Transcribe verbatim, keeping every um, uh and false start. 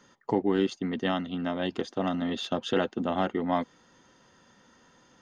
Kogu Eesti mediaanhinna väikest alanemist saab seletada Harju maa-